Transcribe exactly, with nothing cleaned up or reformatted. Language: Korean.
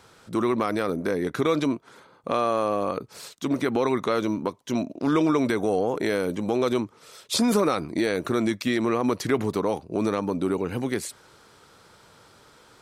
노력을 많이 하는데 예, 그런 좀 아, 좀 이렇게 뭐라 그럴까요? 좀 막 좀 울렁울렁대고 예, 좀 뭔가 좀 신선한 예, 그런 느낌을 한번 드려보도록 오늘 한번 노력을 해보겠습니다.